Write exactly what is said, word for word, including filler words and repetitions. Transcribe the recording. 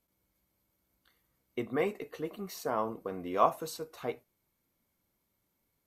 It made a clicking sound when the officer tightened the cord.